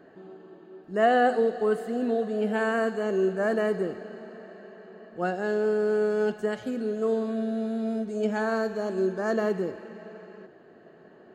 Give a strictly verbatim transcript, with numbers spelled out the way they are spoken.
لا أقسم بهذا البلد وأنت حل بهذا البلد